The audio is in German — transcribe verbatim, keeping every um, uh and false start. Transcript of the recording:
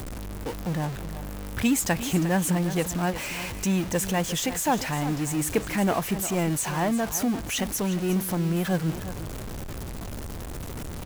oder Priesterkinder, sage ich jetzt mal, die das gleiche Schicksal teilen wie sie. Es gibt keine offiziellen Zahlen dazu. Schätzungen gehen von mehreren